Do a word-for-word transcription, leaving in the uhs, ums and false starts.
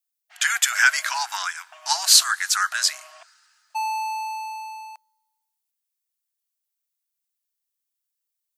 Due to heavy call volume, all circuits are busy.